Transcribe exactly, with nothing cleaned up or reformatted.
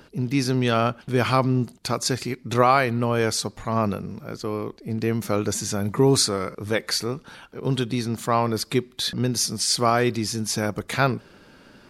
in diesem Jahr. Wir haben tatsächlich drei neue Sopranen. Also in dem Fall, das ist ein großer Wechsel. Unter diesen Frauen, es gibt mindestens zwei, die sind sehr bekannt.